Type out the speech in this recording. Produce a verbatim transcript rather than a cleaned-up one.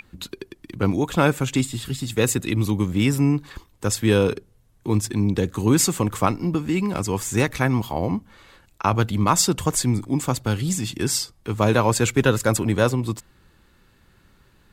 Und beim Urknall, verstehe ich dich richtig, wäre es jetzt eben so gewesen, dass wir uns in der Größe von Quanten bewegen, also auf sehr kleinem Raum, aber die Masse trotzdem unfassbar riesig ist, weil daraus ja später das ganze Universum so